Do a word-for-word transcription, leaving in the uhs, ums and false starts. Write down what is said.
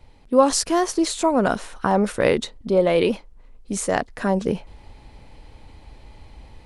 "You are scarcely strong enough, I am afraid, dear lady," he said kindly.